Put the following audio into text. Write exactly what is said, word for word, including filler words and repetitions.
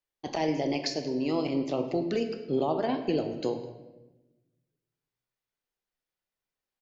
Detall de nexe d'unió entre el públic, l'obra i l'autor.